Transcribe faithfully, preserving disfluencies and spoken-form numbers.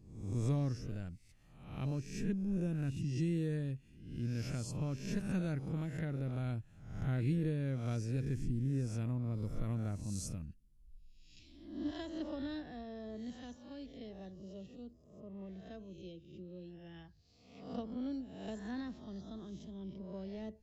زار شدن. اما چه بودن نتیجه این نشست‌ها؟ چقدر کمک کرده به تغییر وضعیت فعلی زنان و دختران در افغانستان؟ متاسفانه نشست‌هایی که برگزار شد فرمالیته بود یک جورایی و تاکنون به زن افغانستان آنچنان که باید